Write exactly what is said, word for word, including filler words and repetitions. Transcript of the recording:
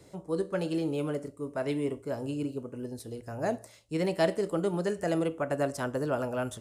பொதுப்பணிகளின் நியமனத்திற்கு பதவி உயர்வுக்கு அங்கீகரிக்கப்பட்டுள்ளதுன்னு சொல்லியிருக்காங்க. இதனை கருத்தில் கொண்டு முதல் தலைமுறை பட்டதாரி சான்றிதழ் வழங்கலாம்னு